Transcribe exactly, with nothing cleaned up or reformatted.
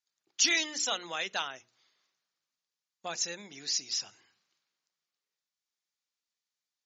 尊神偉大，或者藐視神。